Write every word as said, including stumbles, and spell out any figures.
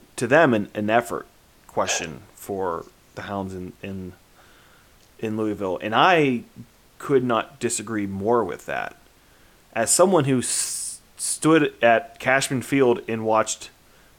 to them an, an effort question for the Hounds in, in in Louisville, and I could not disagree more with that. As someone who s- stood at Cashman Field and watched